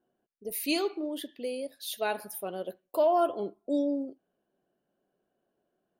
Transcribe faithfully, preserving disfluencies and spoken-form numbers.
De fieldmûzepleach soarget foar in rekôr oan ûn.